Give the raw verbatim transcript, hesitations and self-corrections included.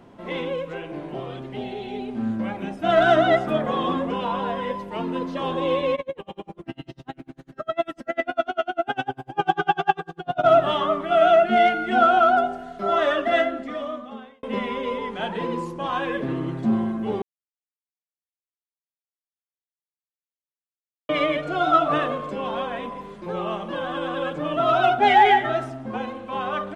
Heaven would be when the stars were all right from the jolly